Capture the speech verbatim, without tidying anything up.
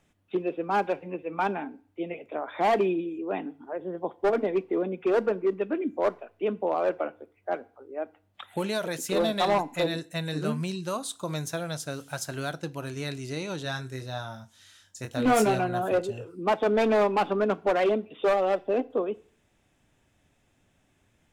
fin de semana tras fin de semana tiene que trabajar y, bueno, a veces se pospone, ¿viste? Bueno, y quedó pendiente, pero no importa, tiempo va a haber para festejar, olvídate. Julio, ¿recién en el, en, el, en el dos mil dos comenzaron a, sal, a saludarte por el Día del D J o ya antes ya se establecía no, no, no, una no, fecha? No, más o menos, más o menos por ahí empezó a darse esto, ¿viste?